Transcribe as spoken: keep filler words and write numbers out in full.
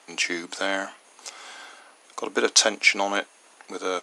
tube there. Got a bit of tension on it with a